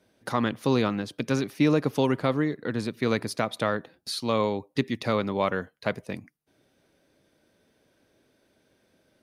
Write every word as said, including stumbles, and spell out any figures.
comment fully on this, but does it feel like a full recovery, or does it feel like a stop-start, slow, dip your toe in the water type of thing?